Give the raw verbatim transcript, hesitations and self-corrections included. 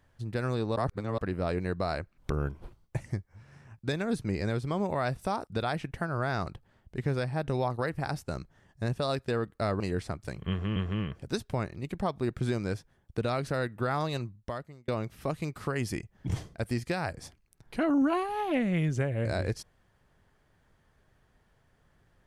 and generally low property value nearby. Burn. They noticed me, and there was a moment where I thought that I should turn around because I had to walk right past them, and I felt like they were uh, running or something. Mm-hmm, mm-hmm. At this point, and you could probably presume this, the dog started growling and barking, going fucking crazy at these guys. Crazy. Uh, it's